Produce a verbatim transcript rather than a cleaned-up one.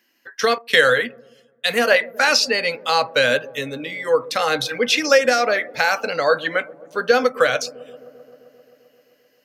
Trump carried and had a fascinating op-ed in the New York Times in which he laid out a path and an argument for Democrats.